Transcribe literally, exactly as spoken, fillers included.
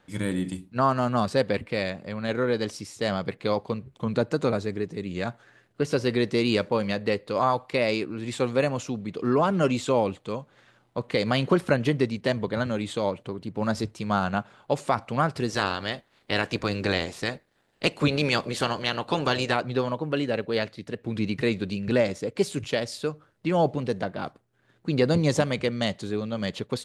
i crediti. No, no, no, sai perché? È un errore del sistema, perché ho con- contattato la segreteria. Questa segreteria poi mi ha detto, ah, ok, lo risolveremo subito. Lo hanno risolto, ok, ma in quel frangente di tempo che l'hanno risolto, tipo una settimana, ho fatto un altro esame, era tipo inglese, e quindi mi, ho- mi sono- mi hanno convalidato, mi dovevano convalidare quei altri tre punti di credito di inglese. E che è successo? Di nuovo punto e da capo. Quindi ad ogni esame che metto, secondo me, c'è questo